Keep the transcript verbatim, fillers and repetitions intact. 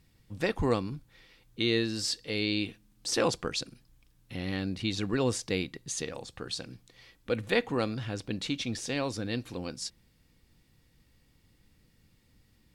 Vikram is a salesperson, and he's a real estate salesperson. But Vikram has been teaching sales and influence